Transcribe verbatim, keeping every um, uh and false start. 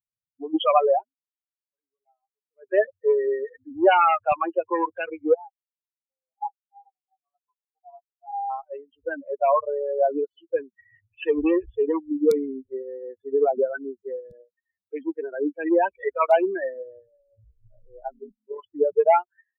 mundu zabalean. Bete, bidea Kamaikako urtarrilea egin zuten, eta horre adierazten zuten zeireun milioi zirela jadanik Facebooken erabiltzaileak, eta orain, handik guzti batera,